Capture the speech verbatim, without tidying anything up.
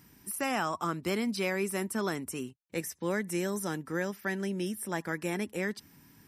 Sale on Ben and Jerry's and Talenti. Explore deals on grill-friendly meats like organic air